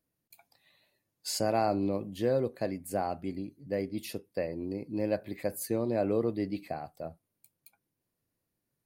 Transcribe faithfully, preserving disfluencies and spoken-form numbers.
Saranno geolocalizzabili dai diciottenni nell'applicazione a loro dedicata.